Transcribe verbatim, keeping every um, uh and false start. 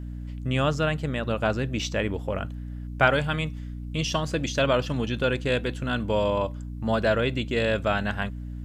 نیاز دارن که مقدار غذای بیشتری بخورن. برای همین این شانس بیشتر براشون وجود داره که بتونن با مادرای دیگه و نهنگ